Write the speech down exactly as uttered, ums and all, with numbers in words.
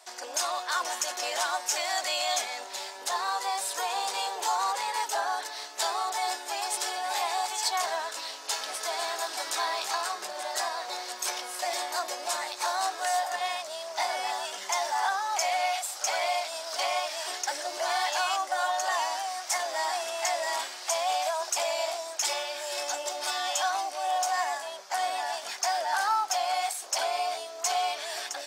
No, I'ma stick it all till the end. Love is raining, won't it ever? Though that we still have each other. You can stand under my umbrella. You can stand under my umbrella. Under my umbrella. Ella, Ella, Ella, under my umbrella. Ella, Ella,